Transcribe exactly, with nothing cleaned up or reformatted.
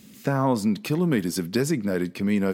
thousand kilometres of designated Camino